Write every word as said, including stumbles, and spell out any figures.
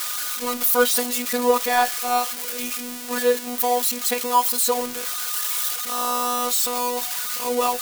One of the first things you can look at uh, when it involves you taking off the cylinder. Uh, so, oh well.